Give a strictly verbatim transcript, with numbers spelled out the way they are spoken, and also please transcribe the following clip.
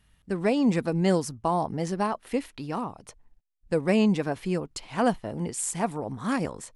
The range of a Mills bomb is about fifty yards. The range of a field telephone is several miles.